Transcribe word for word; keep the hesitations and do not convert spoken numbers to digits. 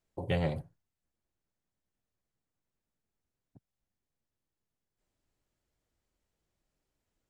ยังไง